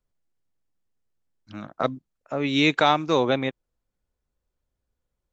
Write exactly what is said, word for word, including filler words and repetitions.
हाँ, अब अब ये काम तो होगा मेरा।